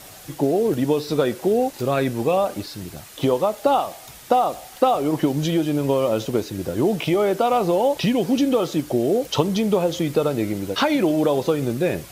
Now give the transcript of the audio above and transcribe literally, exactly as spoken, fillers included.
있고 리버스가 있고 드라이브가 있습니다. 기어가 딱, 딱, 딱 이렇게 움직여지는 걸 알 수가 있습니다. 이 기어에 따라서 뒤로 후진도 할 수 있고 전진도 할 수 있다는 얘기입니다. 하이 로우라고 써 있는데